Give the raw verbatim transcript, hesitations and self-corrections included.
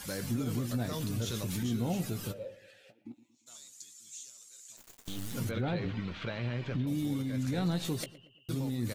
bij Blue Accountant zelfadviseurs. Een werkgever die met vrijheid en verantwoordelijkheid ja, начал